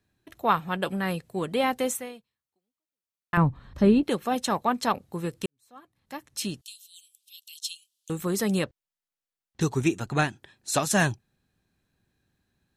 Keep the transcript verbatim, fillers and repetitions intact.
Kết quả hoạt động này của đê a tê xê nào thấy được vai trò quan trọng của việc kiểm soát các chỉ tiêu vốn và tài chính đối với doanh nghiệp. Thưa quý vị và các bạn, rõ ràng